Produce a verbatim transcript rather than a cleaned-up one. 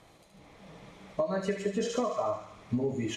Ona cię przecież kocha, mówisz.